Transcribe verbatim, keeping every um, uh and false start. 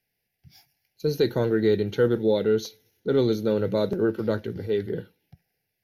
Since they congregate in turbid waters, little is known about their reproductive behavior.